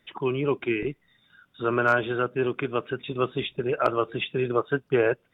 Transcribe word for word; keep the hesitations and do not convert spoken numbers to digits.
školní roky. To znamená, že za ty roky dvacet tři dvacet čtyři a dvacet čtyři dvacet pět